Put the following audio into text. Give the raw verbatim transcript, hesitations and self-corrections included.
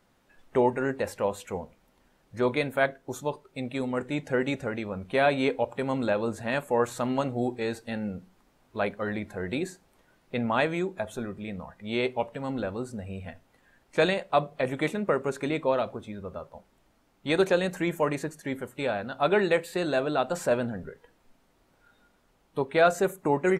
Total testosterone, जो कि in fact उस वक्त इनकी उम्र थी थर्टी थर्टी वन। क्या ये ऑप्टिमम लेवल्स हैं for someone who is in like early thirties? In my view absolutely not, ये ऑप्टिमम लेवल्स नहीं हैं। चलें अब एजुकेशन पर्पज़ के लिए एक और आपको चीज़ बताता हूँ। ये तो चलें three forty six three fifty आया ना, अगर लेट से लेवल आता सेवन हंड्रेड, तो क्या सिर्फ टोटल